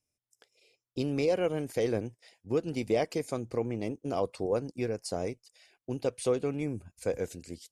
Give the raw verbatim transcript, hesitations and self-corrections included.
In mehreren Fällen wurden die Werke von prominenten Autoren ihrer Zeit unter Pseudonym veröffentlicht.